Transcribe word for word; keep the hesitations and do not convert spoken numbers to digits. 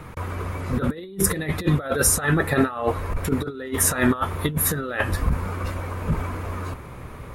The bay is connected by the Saimaa Canal to the Lake Saimaa in Finland.